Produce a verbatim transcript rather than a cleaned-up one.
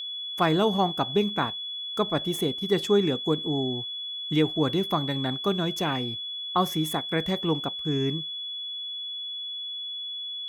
ฝ่ายเล่าฮองกับเบ้งตัดก็ปฏิเสธที่จะช่วยเหลือกวนอูเลียวหัวได้ฟังดังนั้นก็น้อยใจเอาศีรษะกระแทกลงกับพื้น